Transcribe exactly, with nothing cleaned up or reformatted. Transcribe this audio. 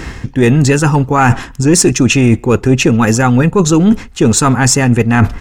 Tuyến diễn ra hôm qua dưới sự chủ trì của Thứ trưởng Ngoại giao Nguyễn Quốc Dũng, trưởng som a sê an Việt Nam.